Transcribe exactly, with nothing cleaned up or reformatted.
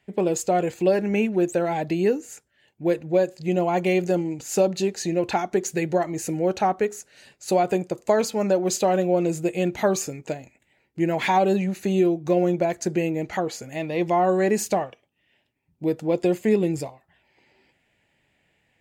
People have started flooding me with their ideas. What, what, you know, I gave them subjects, you know, topics. They brought me some more topics. So I think the first one that we're starting on is the in-person thing. You know, how do you feel going back to being in person? And they've already started with what their feelings are.